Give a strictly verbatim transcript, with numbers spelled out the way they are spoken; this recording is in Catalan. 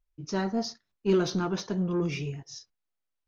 i les noves tecnologies.